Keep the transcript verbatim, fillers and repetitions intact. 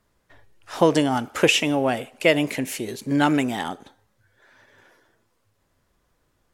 holding on, pushing away, getting confused, numbing out.